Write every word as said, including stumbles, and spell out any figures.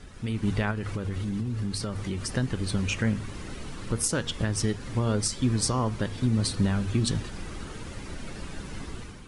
Maybe doubted whether he knew himself the extent of his own strength, but such as it was he resolved that he must now use it.